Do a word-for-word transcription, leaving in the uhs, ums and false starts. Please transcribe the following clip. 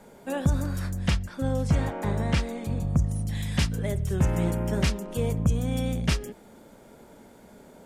Girl, close your eyes, let the rhythm get in.